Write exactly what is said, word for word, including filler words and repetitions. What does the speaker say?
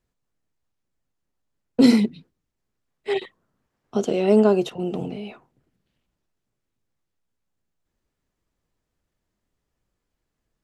맞아, 여행 가기 좋은 동네예요.